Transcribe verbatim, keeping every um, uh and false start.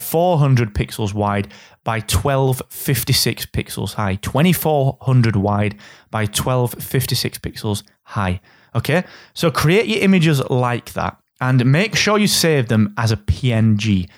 four hundred pixels wide by twelve fifty-six pixels high. twenty-four hundred wide by twelve fifty-six pixels high. Okay, so create your images like that and make sure you save them as a P N G.